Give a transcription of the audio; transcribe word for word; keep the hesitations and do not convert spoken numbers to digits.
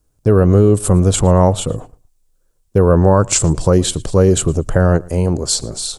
They removed from this one also. They were marched from place to place with apparent aimlessness.